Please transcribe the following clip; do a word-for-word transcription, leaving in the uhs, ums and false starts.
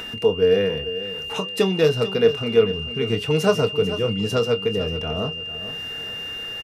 법에 확정된 사건의 판결문, 그렇게 형사 사건이죠. 민사 사건이 아니라